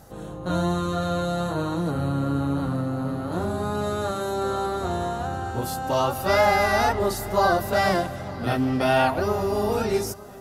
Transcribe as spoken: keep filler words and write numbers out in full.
مصطفى مصطفى منبع